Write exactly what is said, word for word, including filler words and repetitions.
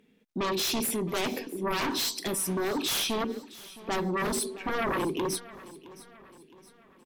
Melchizedek watched a small ship that was pouring its